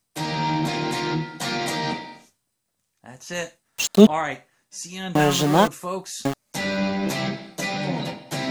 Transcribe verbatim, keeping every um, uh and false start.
That's it. All right. See you on down the road, folks.